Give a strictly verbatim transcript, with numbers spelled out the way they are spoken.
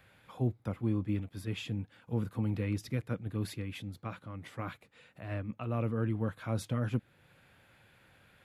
hope that we will be in a position over the coming days to get that negotiations back on track. Um, a lot of early work has started.